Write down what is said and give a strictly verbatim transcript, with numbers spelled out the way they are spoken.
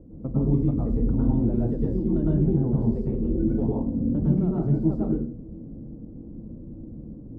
Imposé par cette grande glaciation, un nuit intense sec, froid, un climat responsable